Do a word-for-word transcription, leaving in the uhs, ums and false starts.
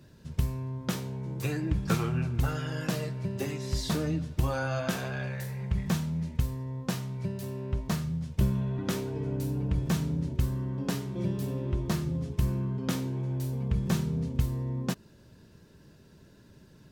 Dentro il mare dei suoi guai,